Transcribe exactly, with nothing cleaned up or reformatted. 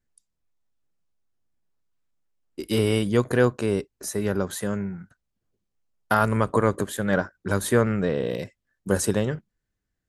Eh, yo creo que sería la opción. Ah, no me acuerdo qué opción era. La opción de brasileño.